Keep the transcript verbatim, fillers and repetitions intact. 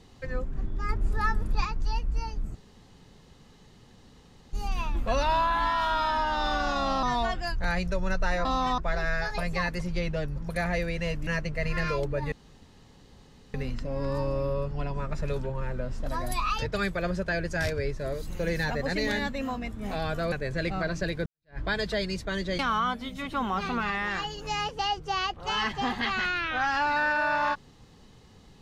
Ah, hinto muna tayo para pakinggan natin si Jadon. Mag-highway na, hindi natin kanina looban yun. So, walang mga kasalubong halos talaga. Ito ngayon, palabas na tayo ulit sa highway. So, tuloy natin. Ano yan? natin yung moment niya. Oo, tawag natin. Sa likod, parang sa likod siya. Paano Chinese? Paano Chinese? Yeah, juju mo sama.